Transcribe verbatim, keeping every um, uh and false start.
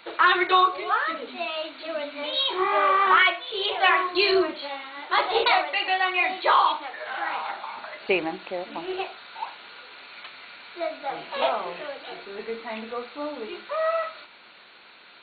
I'm a donkey. One day doing this. My teeth are huge. My teeth are bigger than your jaw. Steven, careful. This is a good time to go slowly.